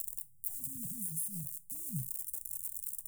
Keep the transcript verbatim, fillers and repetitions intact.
上空的意思是，因为你